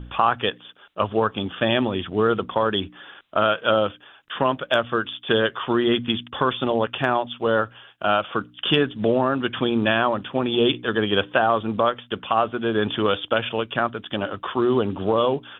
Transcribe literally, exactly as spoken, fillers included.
pockets of working families. We're the party uh, of Trump efforts to create these personal accounts where uh, for kids born between now and twenty-eight, they're going to get a thousand bucks deposited into a special account that's going to accrue and grow